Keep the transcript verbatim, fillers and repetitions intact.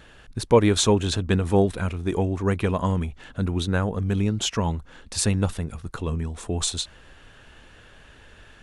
This body of soldiers had been evolved out of the old regular army and was now a million strong, to say nothing of the colonial forces.